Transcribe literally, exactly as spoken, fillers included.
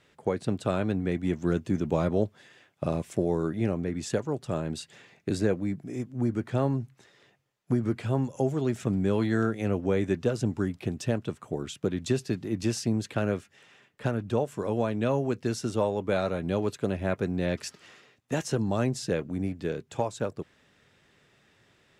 quite some time and maybe have read through the Bible uh, for, you know, maybe several times, is that we we become we become overly familiar in a way that doesn't breed contempt, of course, but it just it, it just seems kind of kind of dull for, oh, I know what this is all about. I know what's going to happen next. That's a mindset we need to toss out the